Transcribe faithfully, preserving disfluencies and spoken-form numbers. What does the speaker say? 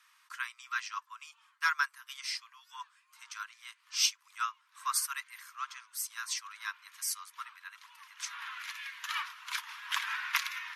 اوکراینی و ژاپنی در منطقه شلوغ و تجاری شیبویا خواستار اخراج روسیه از شورای امنیت سازمان ملل متحد شدند.